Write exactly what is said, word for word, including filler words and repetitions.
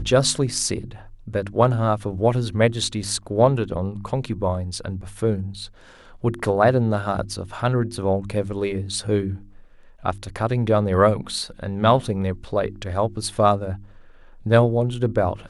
justly said that one half of what His Majesty squandered on concubines and buffoons would gladden the hearts of hundreds of old cavaliers who, after cutting down their oaks and melting their plate to help his father, now wandered about